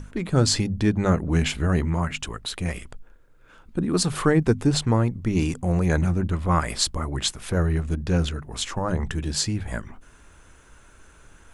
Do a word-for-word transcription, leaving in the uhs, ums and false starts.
because he did not wish very much to escape. But he was afraid that this might be only another device by which the fairy of the desert was trying to deceive him.